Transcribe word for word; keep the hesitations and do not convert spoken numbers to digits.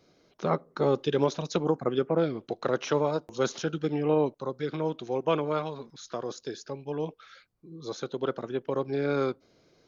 Tak ty demonstrace budou pravděpodobně pokračovat. Ve středu by mělo proběhnout volba nového starosty Istanbulu. Zase to bude pravděpodobně